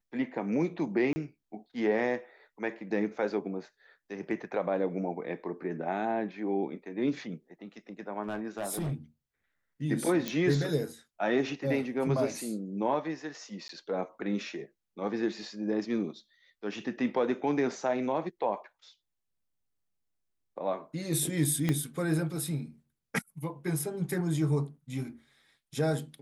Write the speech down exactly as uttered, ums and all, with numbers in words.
explica muito bem o que é, como é que daí faz algumas, de repente trabalha alguma é, propriedade, ou, entendeu? Enfim, tem que, tem que dar uma analisada. Sim. Isso. Depois disso, aí a gente é, tem, digamos assim, nove exercícios para preencher, nove exercícios de dez minutos. Então a gente tem, pode condensar em nove tópicos. Falar. Isso, isso, isso. Por exemplo, assim, pensando em termos de, de já